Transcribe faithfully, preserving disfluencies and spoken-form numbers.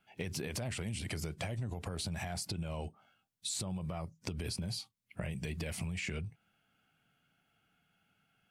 it's it's actually interesting because the technical person has to know some about the business, right? They definitely should.